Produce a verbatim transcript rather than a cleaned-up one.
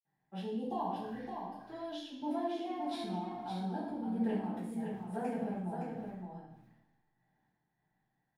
Може і так, може і так. Тож буває гучно, але ми повинні триматися задля перемоги.